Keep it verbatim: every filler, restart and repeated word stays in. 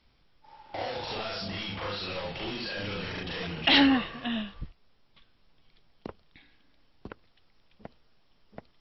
All Class D personnel, please enter the containment chamber.